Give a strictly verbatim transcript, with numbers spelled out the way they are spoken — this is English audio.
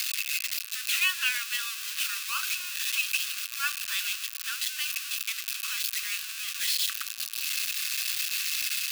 Materials are available for walking, hiking, rock climbing, mountain biking, and equestrian use.